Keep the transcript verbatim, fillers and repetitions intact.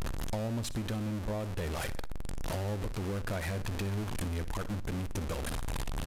All must be done in broad daylight, all but the work I had to do in the apartment beneath the building.